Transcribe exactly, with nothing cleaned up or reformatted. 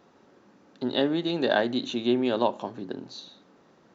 in everything that I did she gave me a lot of confidence